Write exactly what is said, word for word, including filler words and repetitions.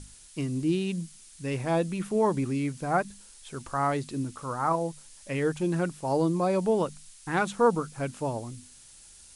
Indeed, they had before believed that, surprised in the corral, Ayrton had fallen by a bullet, as Herbert had fallen.